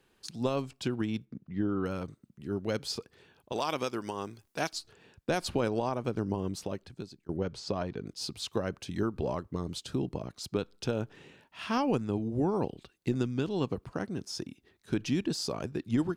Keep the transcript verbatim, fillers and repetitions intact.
love to read your uh, your website. A lot of other mom, that's that's why a lot of other moms like to visit your website and subscribe to your blog, Mom's Toolbox. But uh, how in the world, in the middle of a pregnancy, could you decide that you were